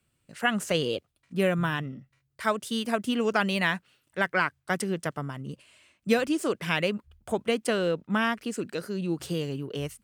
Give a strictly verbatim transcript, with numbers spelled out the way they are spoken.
ฝรั่งเศสเยอรมันเท่าที่เท่าที่รู้ตอนนี้นะหลักๆก็จะคือจะประมาณนี้เยอะที่สุดหาได้พบได้เจอมากที่สุดก็คือ ยู เค กับ ยู เอส